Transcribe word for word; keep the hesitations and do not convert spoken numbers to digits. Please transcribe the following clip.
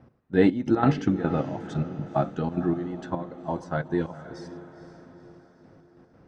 They eat lunch together often, but don't really talk outside the office.